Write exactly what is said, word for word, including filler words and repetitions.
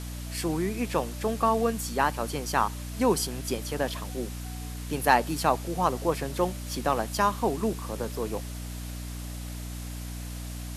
属于一种中高温挤压条件下釉形剪切的产物，并在地壳固化的过程中起到了加厚入壳的作用。